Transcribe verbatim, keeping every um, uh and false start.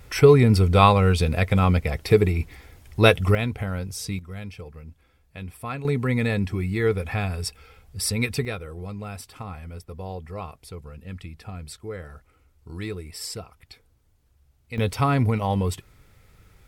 trillions of dollars in economic activity, let grandparents see grandchildren, and finally bring an end to a year that has, sing it together one last time as the ball drops over an empty Times Square, really sucked. In a time when almost